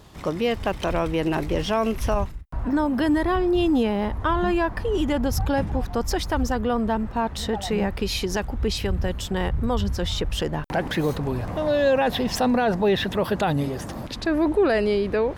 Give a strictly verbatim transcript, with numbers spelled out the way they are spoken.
Kobieta to robię na bieżąco. No generalnie nie, ale jak idę do sklepów, to coś tam zaglądam, patrzę, czy jakieś zakupy świąteczne, może coś się przyda. Tak przygotowuję. No, raczej w sam raz, bo jeszcze trochę taniej jest. Jeszcze w ogóle nie idą.